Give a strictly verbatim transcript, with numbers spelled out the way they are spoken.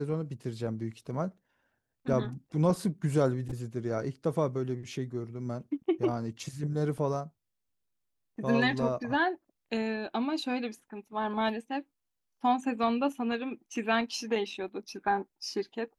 sezonu bitireceğim büyük ihtimal. Hı Ya hı. bu nasıl güzel bir dizidir ya. İlk defa böyle bir şey gördüm ben. Yani çizimleri falan. Çizimleri çok Vallahi güzel. Ee, ama şöyle bir sıkıntı var maalesef. Son sezonda sanırım çizen kişi değişiyordu. Çizen şirket.